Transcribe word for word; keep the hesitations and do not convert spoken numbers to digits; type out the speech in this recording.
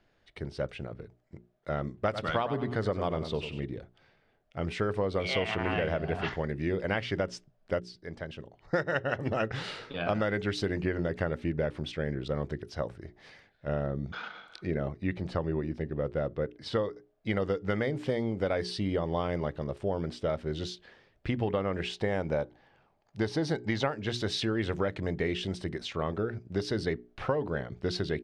conception of it. Um, that's, that's probably because I'm not on social media. I'm sure if I was on yeah, social media, I'd have yeah. a different point of view. And actually, that's that's intentional. I'm not yeah. I'm not interested in getting that kind of feedback from strangers. I don't think it's healthy. Um, you know, you can tell me what you think about that. But so, you know, the, the main thing that I see online, like on the forum and stuff, is just people don't understand that this isn't, these aren't just a series of recommendations to get stronger. This is a program. This is a